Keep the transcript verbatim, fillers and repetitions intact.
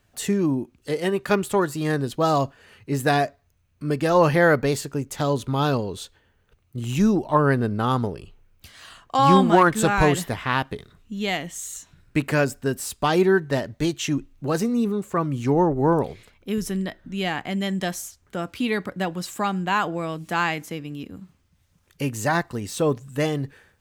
too, and it comes towards the end as well, is that Miguel O'Hara basically tells Miles, you are an anomaly. Oh, you my weren't God. supposed to happen. Yes. Because the spider that bit you wasn't even from your world. It was, an, yeah, and then the, the Peter that was from that world died saving you. Exactly. So then